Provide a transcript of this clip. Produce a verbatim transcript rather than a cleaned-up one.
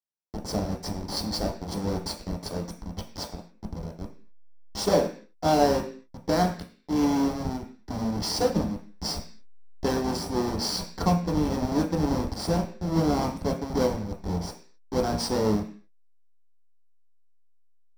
sides and seaside resorts, campsites, beaches, whatever. So, uh, back in the seventies, there was this company, and you're going to know exactly where I'm fucking going with this when I say